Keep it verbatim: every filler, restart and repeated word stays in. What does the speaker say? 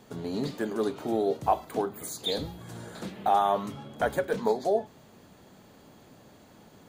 the knee. Didn't really pull up towards the skin. Um, I kept it mobile.